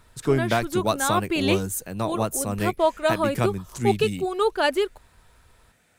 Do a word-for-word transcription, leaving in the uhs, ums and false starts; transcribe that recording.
It's going back to what Sonic was and not what Sonic had become in three D.